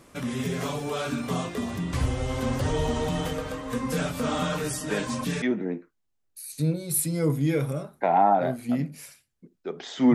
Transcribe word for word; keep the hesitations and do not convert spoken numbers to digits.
Children. Sim, sim, eu vi, aham. Cara, eu vi. Absurdo.